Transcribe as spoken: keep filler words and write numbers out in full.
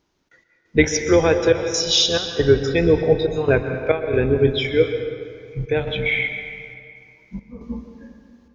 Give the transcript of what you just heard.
L'explorateur, six chiens et le traîneau contenant la plupart de la nourriture fut perdu.